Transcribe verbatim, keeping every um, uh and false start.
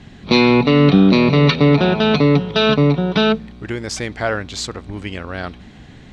We're doing the same pattern, just sort of moving it around.